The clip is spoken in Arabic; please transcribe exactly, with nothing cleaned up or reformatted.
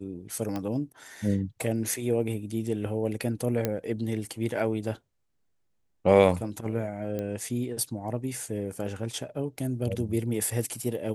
في رمضان. مم. كان في وجه جديد اللي هو اللي كان طالع ابن الكبير قوي ده. اه. كان طالع آه، فيه اسمه عربي في في أشغال شقة، وكان برضو بيرمي إفيهات كتير